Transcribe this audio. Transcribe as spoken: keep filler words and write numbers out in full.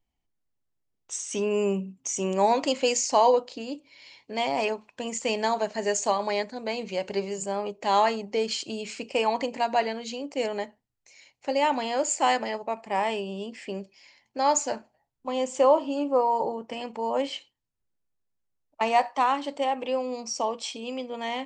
Sim, sim. Ontem fez sol aqui, né, aí eu pensei: "Não, vai fazer sol amanhã também", vi a previsão e tal, aí deix e fiquei ontem trabalhando o dia inteiro, né. Falei: "Ah, amanhã eu saio, amanhã eu vou pra praia", e enfim. Nossa, amanheceu horrível o o tempo hoje. Aí à tarde até abriu um sol tímido, né,